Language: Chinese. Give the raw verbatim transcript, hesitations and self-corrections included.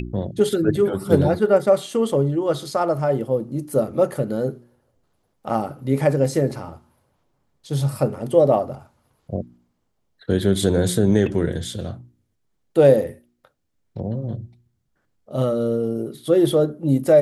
哦，就是你就很难说到说凶手如果是杀了他以后，你怎么可能啊离开这个现场，这是很难做到的。哦，所以就只能是内部人士了。对，哦，呃，所以说你在。